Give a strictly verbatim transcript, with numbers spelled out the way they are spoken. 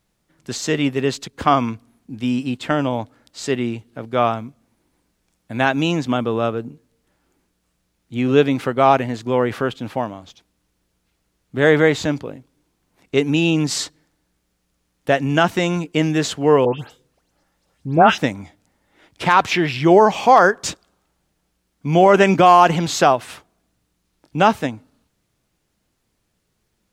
the city that is to come, the eternal city of God. And that means, my beloved, you living for God and His glory first and foremost. Very, very simply. It means that nothing in this world, nothing, captures your heart more than God Himself. Nothing.